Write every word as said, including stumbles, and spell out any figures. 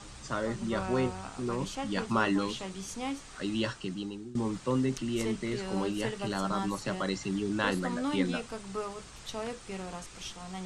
¿sabes? Días Ага, buenos, обещать, я días тебе больше malos. объяснять. Hay días que vienen un montón de Цель, clientes, como э, hay días цель que la verdad no se вакцинации. aparece ni un alma en Просто la tienda. многие, как бы, вот человек первый раз пришла, она